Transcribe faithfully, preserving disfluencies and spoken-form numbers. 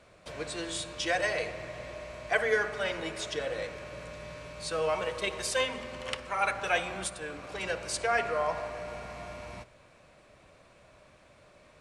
which is Jet A. Every airplane leaks Jet A. So I'm going to take the same product that I used to clean up the SkyDraw